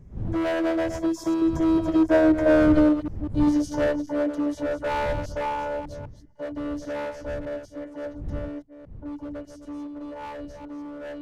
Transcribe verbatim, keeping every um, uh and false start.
The N M S D C T V vocoder uses transfer to survive sounds and is off limits for filters with an extremely high